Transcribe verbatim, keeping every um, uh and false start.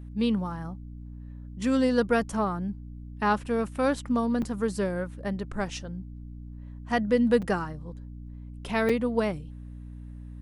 Meanwhile, Julie Le Breton, after a first moment of reserve and depression, had been beguiled, carried away.